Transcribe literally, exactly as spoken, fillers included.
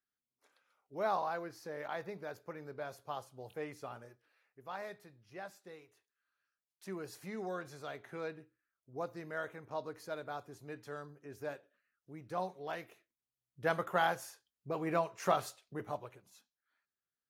Well, I would say I think that's putting the best possible face on it. If I had to gestate to as few words as I could what the American public said about this midterm is that we don't like Democrats, but we don't trust Republicans.